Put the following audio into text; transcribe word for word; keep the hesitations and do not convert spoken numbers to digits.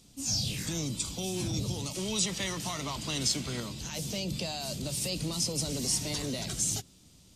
Dude, totally cool. Now, what was your favorite part about playing a superhero? I think uh, the fake muscles under the spandex.